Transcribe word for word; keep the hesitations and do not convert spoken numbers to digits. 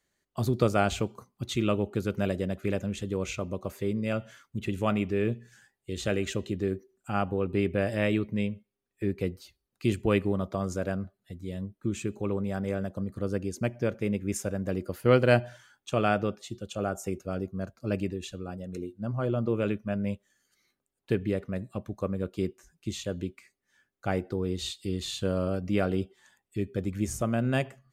az utazások a csillagok között ne legyenek véletlenül se gyorsabbak a fénynél, úgyhogy van idő, és elég sok idő A-ból B-be eljutni. Ők egy kis bolygón, a Tanzeren, egy ilyen külső kolónián élnek, amikor az egész megtörténik, visszarendelik a Földre családot, és itt a család szétválik, mert a legidősebb lány Emily nem hajlandó velük menni, többiek meg apuka, meg a két kisebbik, Kaito és, és uh, Diali, ők pedig visszamennek,